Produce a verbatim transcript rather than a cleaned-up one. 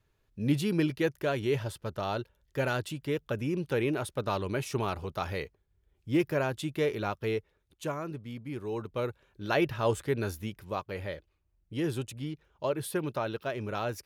نجی ملکیت کا یہ ہسپتال کراچی کے قدیم ترین اسپتالوں میں شمار ہوتا ہے۔ یہ کراچی کے علاقے چاند be be road per light house کے نزدیک واقع ہے۔ یہ زچگی اور اس سے متعلقہ امراض